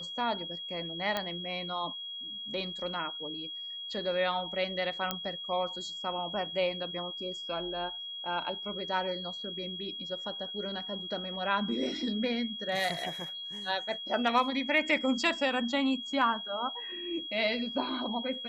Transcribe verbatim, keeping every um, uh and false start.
stadio perché non era nemmeno dentro Napoli, cioè dovevamo prendere, fare un percorso, ci stavamo perdendo, abbiamo chiesto al, eh, al proprietario del nostro B and B, mi sono fatta pure una caduta memorabile nel mentre, eh, perché andavamo di fretta e il concerto era già iniziato e stavamo questa